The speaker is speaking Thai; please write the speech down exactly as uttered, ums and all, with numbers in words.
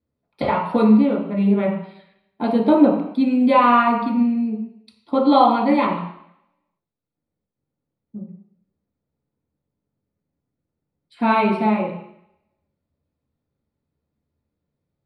จากคนที่แบบอันนี้ใช่ไหมอาจจะต้องแบบกินยากินทดลองอะไรสักอย่างอ่ะอืมใช่ใช่